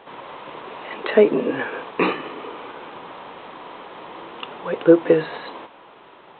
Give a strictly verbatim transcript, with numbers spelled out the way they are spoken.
and tighten. White loop is